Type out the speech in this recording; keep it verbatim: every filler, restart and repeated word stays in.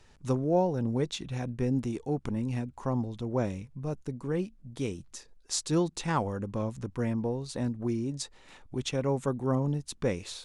The wall in which it had been the opening had crumbled away, but the great gate still towered above the brambles and weeds which had overgrown its base.